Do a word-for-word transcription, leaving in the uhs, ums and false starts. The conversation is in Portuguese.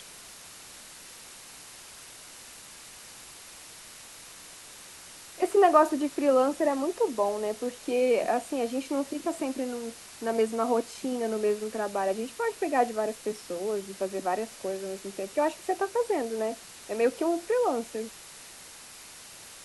Esse negócio de freelancer é muito bom, né? Porque, assim, a gente não fica sempre num- na mesma rotina, no mesmo trabalho. A gente pode pegar de várias pessoas e fazer várias coisas ao mesmo tempo, que eu acho que você tá fazendo, né? É meio que um freelancer.